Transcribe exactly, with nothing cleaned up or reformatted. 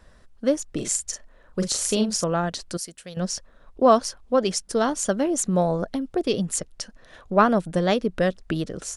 This beast, which seemed so large to Citrinus, was what is to us a very small and pretty insect, one of the ladybird beetles.